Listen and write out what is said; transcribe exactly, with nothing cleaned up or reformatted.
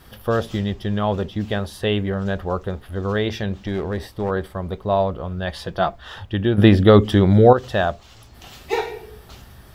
First, you need to know that you can save your network configuration to restore it from the cloud on next setup. To do this, go to More tab,